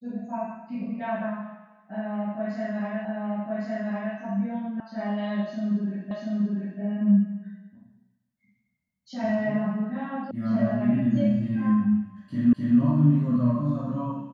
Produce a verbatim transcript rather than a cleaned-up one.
Sono stata giustificata, uhm, poi c'è una raga uhm, poi c'è una ragazza bionda, cioè le ci sono due tre pe ci sono due tre pe ehm c'è l'avvocato, E c'è vabbè, la quindi ragazzetta. pensi che che il che il luogo mi ricorda qualcosa, però